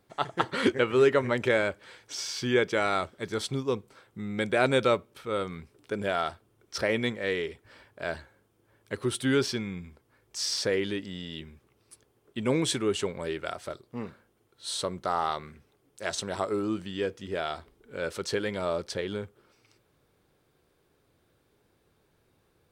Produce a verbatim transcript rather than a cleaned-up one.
Jeg ved ikke, om man kan sige, at jeg, at jeg snyder, men det er netop øhm, den her træning af at, at kunne styre sin tale i, i nogle situationer i hvert fald, mm. som, der, ja, som jeg har øvet via de her øh, fortællinger og tale.